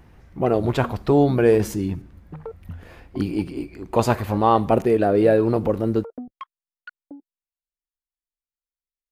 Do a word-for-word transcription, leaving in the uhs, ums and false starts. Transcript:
bueno, muchas costumbres y, y, y cosas que formaban parte de la vida de uno por tanto tiempo.